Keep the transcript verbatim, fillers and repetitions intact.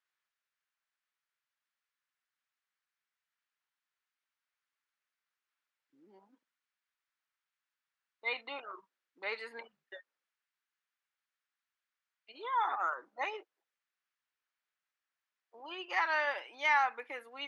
Mhm. They do. They just need to. Yeah, they we gotta, yeah, because we